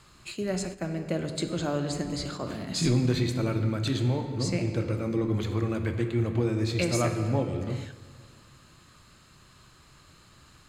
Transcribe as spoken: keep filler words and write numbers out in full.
Gira exactamente a los chicos, adolescentes y jóvenes. Sí, un desinstalar el machismo, ¿no? Sí. Interpretándolo como si fuera una app que uno puede desinstalar de un móvil, ¿no?